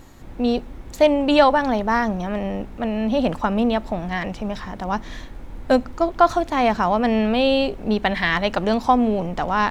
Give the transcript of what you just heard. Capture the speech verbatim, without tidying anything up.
มีเส้นเบี้ยวบ้างอะไรบ้างเงี้ยมันมันให้เห็นความไม่เนียบของงานใช่ไหมคะแต่ว่าเออก็ก็เข้าใจอะค่ะว่ามันไม่มีปัญหาอะไรกับเรื่องข้อมูลแต่ว่า